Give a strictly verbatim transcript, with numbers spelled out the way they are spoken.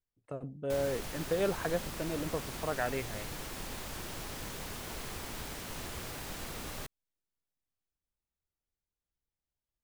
طب آه، انت ايه الحاجات التانية اللي انت بتتفرج عليها يعني؟